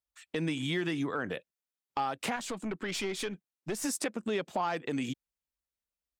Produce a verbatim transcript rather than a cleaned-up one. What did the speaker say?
in the year that you earned it. Uh, cash flow from depreciation, this is typically applied in the